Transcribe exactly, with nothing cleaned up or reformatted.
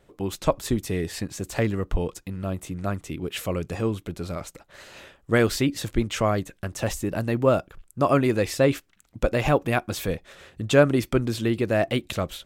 football's top two tiers since the Taylor Report in nineteen ninety, which followed the Hillsborough disaster. Rail seats have been tried and tested, and they work. Not only are they safe, but they help the atmosphere. In Germany's Bundesliga, there are eight clubs.